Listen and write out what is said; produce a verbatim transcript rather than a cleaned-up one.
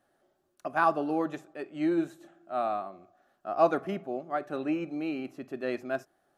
of how the Lord just used um, uh, other people, right, to lead me to today's message.